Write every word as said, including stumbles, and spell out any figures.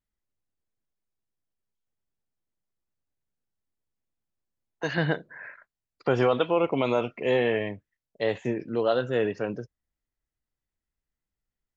Pues igual te puedo recomendar eh, eh, sí, lugares de diferentes